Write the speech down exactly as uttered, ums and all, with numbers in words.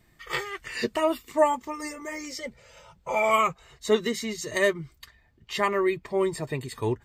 That was properly amazing. Oh, so this is um, Chancery Point, I think it's called.